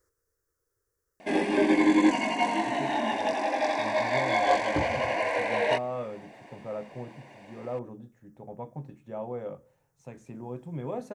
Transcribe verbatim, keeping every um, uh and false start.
Des trucs un peu à la con et tout, tu te dis, oh là, aujourd'hui, tu te rends pas compte et tu dis, ah ouais, euh, c'est vrai que c'est lourd et tout, mais ouais, ça